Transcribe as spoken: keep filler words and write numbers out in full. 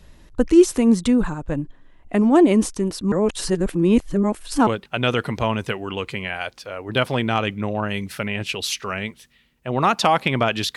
But these things do happen. And one instance, but another component that we're looking at, uh, we're definitely not ignoring financial strength. And we're not talking about just